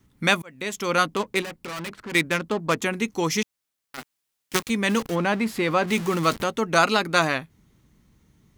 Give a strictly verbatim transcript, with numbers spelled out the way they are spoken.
ਮੈਂ ਵੱਡੇ ਸਟੋਰਾਂ ਤੋਂ ਇਲੈਕਟ੍ਰੌਨਿਕਸ ਖ਼ਰੀਦਣ ਤੋਂ ਬਚਣ ਦੀ ਕੋਸ਼ਿਸ਼ ਕਰਦਾ ਹਾਂ ਕਿਉਂਕਿ ਮੈਨੂੰ ਉਨ੍ਹਾਂ ਦੀ ਸੇਵਾ ਦੀ ਗੁਣਵੱਤਾ ਤੋਂ ਡਰ ਲੱਗਦਾ ਹੈ।